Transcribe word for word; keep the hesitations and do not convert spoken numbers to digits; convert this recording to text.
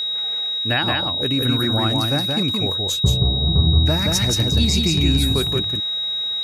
Now, now it even it rewinds, rewinds vacuum, vacuum cords. Vax has, has an easy-to-use foot control.